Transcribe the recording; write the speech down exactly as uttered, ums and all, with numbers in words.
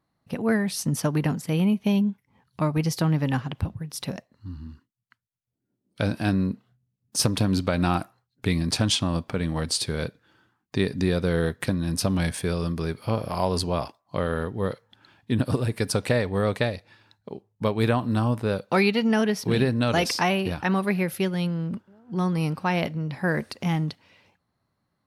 get worse. And so we don't say anything, or we just don't even know how to put words to it. Mm-hmm. And, and sometimes by not being intentional with putting words to it, the the other can in some way feel and believe, oh, all is well, or we're, you know, like it's okay, we're okay. But we don't know that. Or you didn't notice me. We didn't notice. Like I, yeah. I'm over here feeling lonely and quiet and hurt, and